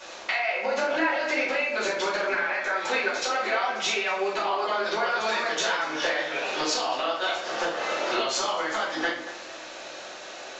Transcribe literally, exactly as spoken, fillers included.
Eh, vuoi tornare? Io ti riprendo se vuoi tornare, tranquillo, solo che oggi ho avuto, ho avuto il duello scorreggiante. Lo so, lo, lo so, infatti...